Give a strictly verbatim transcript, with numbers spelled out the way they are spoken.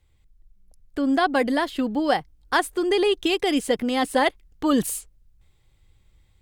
तुं'दा बडला शुभ होऐ। अस तुं'दे लेई केह् करी सकने आं, सर? पुलस